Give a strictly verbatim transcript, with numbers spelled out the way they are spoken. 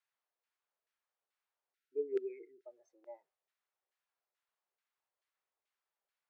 New Year in Pangasinan.